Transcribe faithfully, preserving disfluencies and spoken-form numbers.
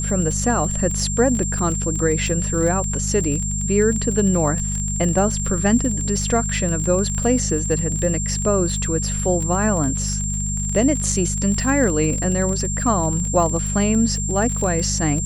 from the south had spread the conflagration throughout the city, veered to the north, and thus prevented the destruction of those places that had been exposed to its full violence. Then it ceased entirely, and there was a calm, while the flames likewise sank